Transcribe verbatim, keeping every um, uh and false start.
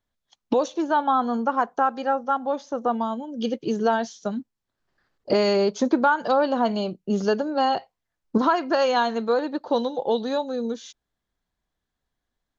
Boş bir zamanında, hatta birazdan boşsa zamanın, gidip izlersin. Ee, çünkü ben öyle hani izledim ve vay be, yani böyle bir konum oluyor muymuş